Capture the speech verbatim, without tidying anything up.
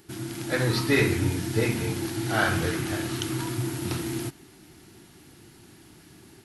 And still he is taking, I am very thankful.